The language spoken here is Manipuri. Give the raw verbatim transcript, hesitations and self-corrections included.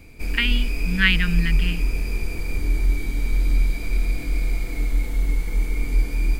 ꯑꯩ ꯉꯥꯏꯔꯝꯂꯒꯦ